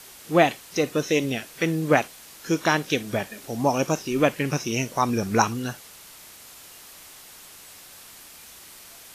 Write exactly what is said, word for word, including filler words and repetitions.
แวต เจ็ดเปอร์เซ็นต์ เนี่ยเป็นแวตคือการเก็บแวตผมบอกเลยภาษีแวตเป็นภาษีแห่งความเหลื่อมล้ำนะ